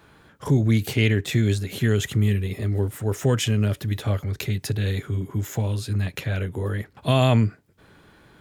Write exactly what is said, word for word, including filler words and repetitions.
who we cater to is the Heroes community, and we're we're fortunate enough to be talking with Kate today, who who falls in that category. Um,